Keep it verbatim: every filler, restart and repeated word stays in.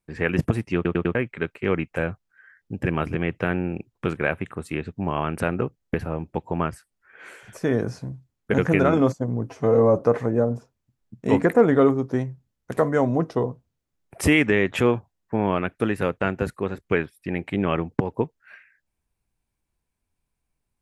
sea el dispositivo, y creo que ahorita, entre más le metan, pues gráficos y eso como va avanzando, pesaba un poco más. Sí, sí. En Pero que, general no sé mucho de Battle Royale. ¿Y qué ok, tal el Call of Duty? Ha cambiado mucho. sí, de hecho, como han actualizado tantas cosas, pues tienen que innovar un poco.